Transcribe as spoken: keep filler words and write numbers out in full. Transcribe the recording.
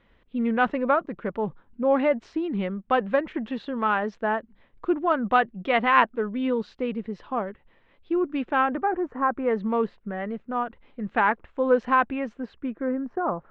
He knew nothing about the cripple, nor had seen him, but ventured to surmise that, could one but get at the real state of his heart, he would be found about as happy as most men, if not, in fact, full as happy as the speaker himself.